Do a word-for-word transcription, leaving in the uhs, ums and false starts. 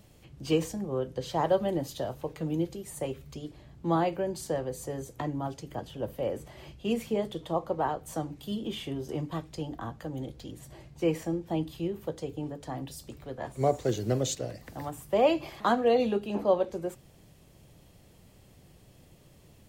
Jason Wood, the Shadow Minister for Community Safety, Migrant Services and Multicultural Affairs. He's here to talk about some key issues impacting our communities. Jason, thank you for taking the time to speak with us. My pleasure. Namaste. Namaste. I'm really looking forward to this